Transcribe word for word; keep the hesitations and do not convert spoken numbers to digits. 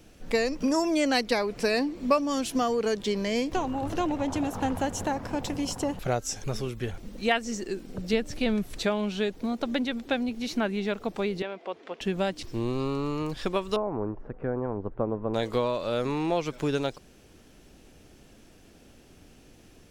U mnie na działce, bo mąż ma urodziny. W domu, w domu będziemy spędzać, tak, oczywiście. W pracy, na służbie. Ja z dzieckiem w ciąży, no to będziemy pewnie gdzieś nad jeziorko, pojedziemy podpoczywać. Hmm, chyba w domu, nic takiego nie mam zaplanowanego. E, może pójdę na